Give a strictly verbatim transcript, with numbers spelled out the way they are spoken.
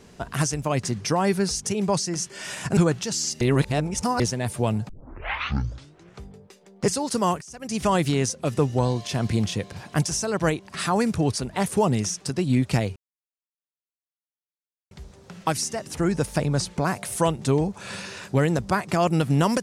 has invited drivers, team bosses, and who are just steering cars in F one. It's all to mark seventy-five years of the World Championship and to celebrate how important F one is to the U K. I've stepped through the famous black front door. We're in the back garden of number